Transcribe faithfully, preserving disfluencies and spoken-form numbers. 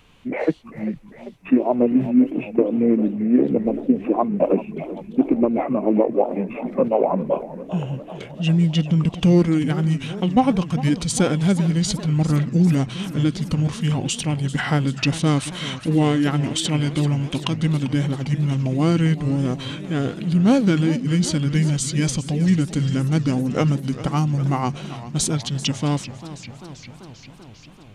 في عملية استعمال المياه لما نكون في عنا أزمة مثل ما نحن هلا واقعين فيها نوعا ما. جميل جدا دكتور. يعني البعض قد يتساءل، هذه ليست المرة الأولى التي تمر فيها أستراليا بحالة جفاف، ويعني أستراليا دولة متقدمة لديها العديد من الموارد، ولماذا ليس لدينا سياسة طويلة المدى والأمد للتعامل مع مسألة الجفاف؟